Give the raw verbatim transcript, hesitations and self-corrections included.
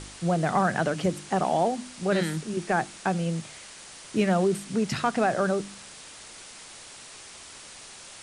when there aren't other kids at all? What mm. if you've got, I mean, you know, we we talk about